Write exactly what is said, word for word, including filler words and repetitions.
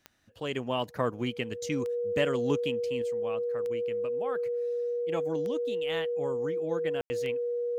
played in Wild Card Weekend, the two better-looking teams from Wild Card Weekend. But, Mark, you know, if we're looking at or reorganizing